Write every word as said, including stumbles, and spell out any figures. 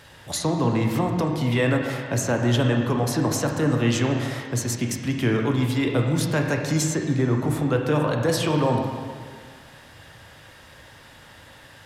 Dans les vingt ans qui viennent, ça a déjà même commencé dans certaines régions. C'est ce qu'explique Olivier Moustatakis, il est le cofondateur d'Assureland.